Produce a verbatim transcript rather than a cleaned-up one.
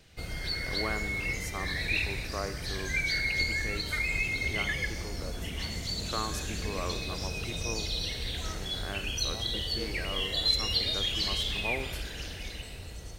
when some people try to educate young people that trans people are normal people and L G B T are something that we must promote.